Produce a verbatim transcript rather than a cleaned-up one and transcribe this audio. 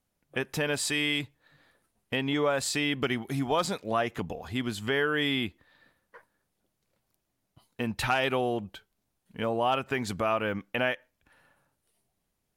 at Tennessee and U S C, but he he wasn't likable. He was very entitled, you know, a lot of things about him. And I